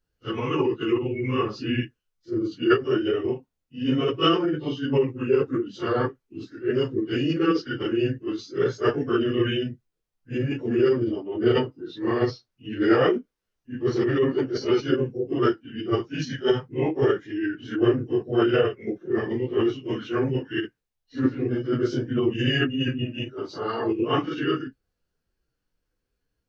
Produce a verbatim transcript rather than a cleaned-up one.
de madre porque luego uno así se despierta ya, ¿no? Y en la tarde, entonces igual voy a priorizar pues, que tengan proteínas, que también pues está acompañando bien, bien mi comida de la manera pues más ideal. Y pues también empezar a hacer un poco de actividad física, ¿no? Para que pues, igual mi cuerpo vaya como que agarrando otra vez su condición, porque sí, últimamente me he sentido bien, bien, bien, bien cansado. Antes, fíjate,